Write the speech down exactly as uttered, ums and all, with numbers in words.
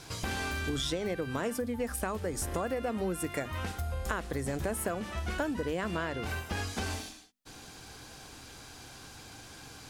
o gênero mais universal da história da música. A apresentação, André Amaro.